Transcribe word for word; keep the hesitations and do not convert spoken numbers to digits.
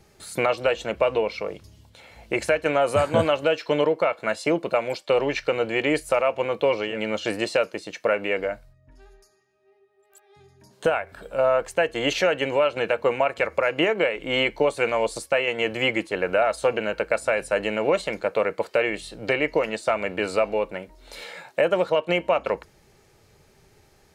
с наждачной подошвой. И, кстати, на, заодно наждачку на руках носил, потому что ручка на двери сцарапана тоже не на шестьдесят тысяч пробега. Так, э, кстати, еще один важный такой маркер пробега и косвенного состояния двигателя, да, особенно это касается один и восемь, который, повторюсь, далеко не самый беззаботный, это выхлопные патрубки.